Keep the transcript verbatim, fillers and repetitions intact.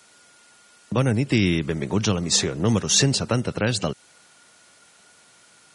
Bona nit i benvinguts a l'emissió número cent setanta-tres del